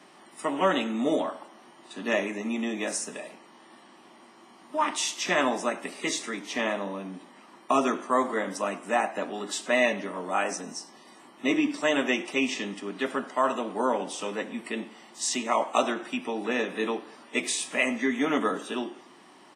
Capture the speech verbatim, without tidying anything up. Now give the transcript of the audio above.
from learning more today than you knew yesterday. Watch channels like the History Channel and other programs like that that will expand your horizons. Maybe plan a vacation to a different part of the world so that you can see how other people live. It'll expand your universe. It'll